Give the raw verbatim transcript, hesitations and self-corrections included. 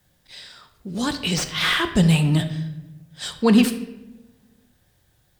What is happening? When he...